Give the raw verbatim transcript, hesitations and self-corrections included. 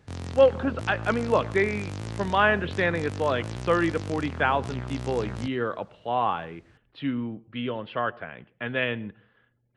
Well, because, I, I mean, look, they, from my understanding, it's like thirty to forty thousand people a year apply to be on Shark Tank. And then